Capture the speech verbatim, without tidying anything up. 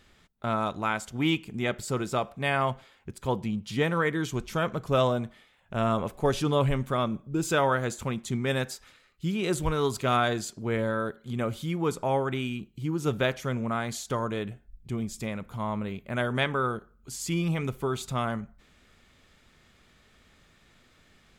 uh, last week. The episode is up now. It's called The Generators with Trent McClellan. Um, of course, you'll know him from This Hour Has twenty-two minutes. He is one of those guys where, you know, he was already, he was a veteran when I started doing stand-up comedy. And I remember seeing him the first time.